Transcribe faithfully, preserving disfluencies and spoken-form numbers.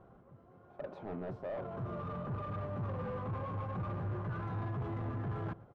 If I turn this up.